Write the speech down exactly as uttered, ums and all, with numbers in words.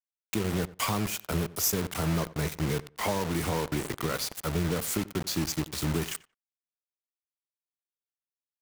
giving it punch and at the same time not making it horribly, horribly aggressive. I mean, their frequencies he was rich